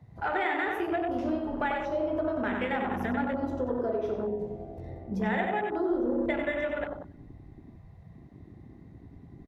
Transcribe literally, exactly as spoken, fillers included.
હવે આના સિવાય બીજો એક ઉપાય છે કે તમે માટેના વાસણમાં તેને સ્ટોર કરી શકો. જ્યારે પણ દૂધ રૂમ ટેમ્પરેચર પર